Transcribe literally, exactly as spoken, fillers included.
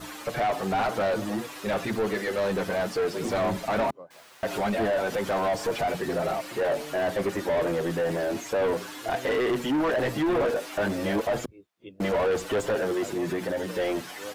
path from that, but mm-hmm. you know, people will give you a million different answers, and so I don't have one yet. Yeah. I think that we're all still trying to figure that out. Yeah, and I think it's evolving every day, man. So uh, if you were, and if you were like a new, a new artist, just starting to release music and everything,